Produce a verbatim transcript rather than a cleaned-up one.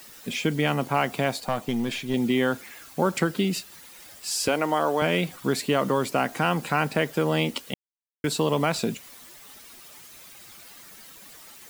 that should be on the podcast talking Michigan deer or turkeys, send them our way, risky outdoors dot com, contact the link, and give us a little message.